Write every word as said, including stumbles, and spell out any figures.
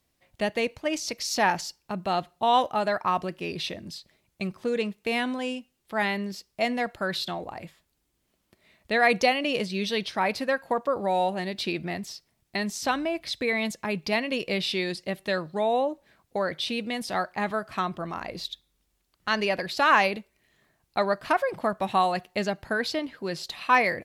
that they place success above all other obligations, including family, friends, and their personal life. Their identity is usually tied to their corporate role and achievements, and some may experience identity issues if their role or achievements are ever compromised. On the other side, a recovering corpaholic is a person who is tired